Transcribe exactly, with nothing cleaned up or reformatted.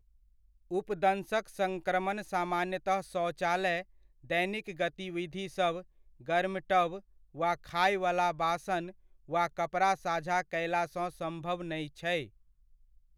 उपदंशक सङ्क्रमण सामान्यतः शौचालय, दैनिक गतिविधिसभ, गर्म टब, वा खायवला बासन वा कपड़ा साझा कयलासँ सम्भव नै छै।